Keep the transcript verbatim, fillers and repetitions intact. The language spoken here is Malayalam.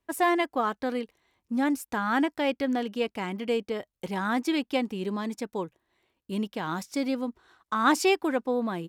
അവസാന ക്വാർട്ടറിൽ ഞാൻ സ്ഥാനക്കയറ്റം നൽകിയ കാൻഡിഡേറ്റ് രാജിവയ്ക്കാൻ തീരുമാനിച്ചപ്പോൾ എനിക്ക് ആശ്ചര്യവും ആശയക്കുഴപ്പവുമായി.